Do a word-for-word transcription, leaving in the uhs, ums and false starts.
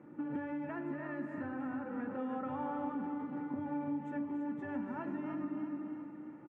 غیرت سر به داران کوچه کوچه هزین